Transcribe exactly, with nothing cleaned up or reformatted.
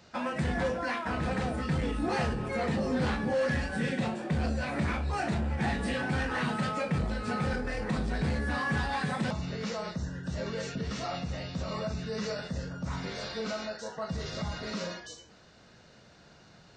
Nigga, I'm